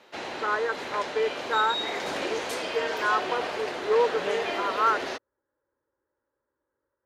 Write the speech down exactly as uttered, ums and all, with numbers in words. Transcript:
व्यवसायक अपेक्षा नीति के नापक उद्योग में अहाँक